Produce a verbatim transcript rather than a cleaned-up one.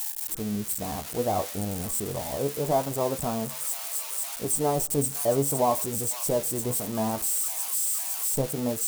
when you snap witout any issue at all. It, it happens all the time. It's nice to, every so often, just check your different maps. Check and make